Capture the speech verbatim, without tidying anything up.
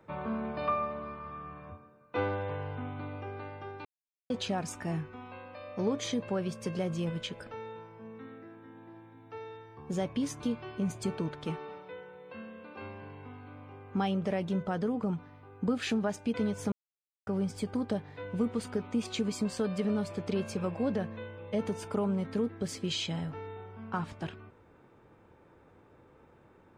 Чарская. Лучшие повести для девочек. Записки институтки. Моим дорогим подругам, бывшим воспитанницам института выпуска тысяча восемьсот девяносто третьего года, этот скромный труд посвящаю. Автор.